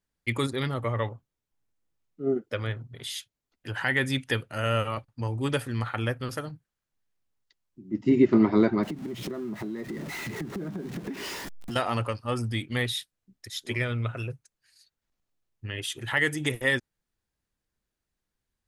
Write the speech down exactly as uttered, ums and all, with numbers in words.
في جزء منها كهرباء. مم. تمام ماشي. الحاجة دي بتبقى موجودة في المحلات مثلا؟ بتيجي في المحلات، ما اكيد بنشتريها من المحلات يعني. لا أنا كان قصدي ماشي تشتريها من المحلات. ماشي. الحاجة دي جهاز؟